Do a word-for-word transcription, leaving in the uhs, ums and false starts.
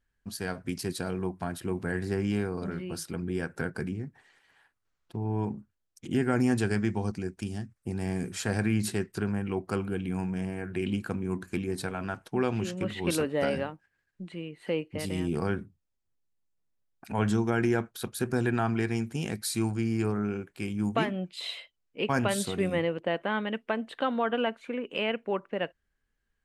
से आप पीछे चार लोग पांच लोग बैठ जाइए और जी। बस लंबी यात्रा करिए। तो ये गाड़ियां जगह भी बहुत लेती हैं। इन्हें शहरी क्षेत्र में लोकल गलियों में डेली कम्यूट के लिए चलाना थोड़ा जी मुश्किल हो मुश्किल हो सकता है। जाएगा। जी सही कह रहे हैं आप। जी। और और जो गाड़ी आप सबसे पहले नाम ले रही थी, एक्सयूवी और के यूवी। पंच। एक पंच, पंच भी सॉरी। मैंने बताया था। हाँ, मैंने पंच का मॉडल एक्चुअली एयरपोर्ट पे रखा।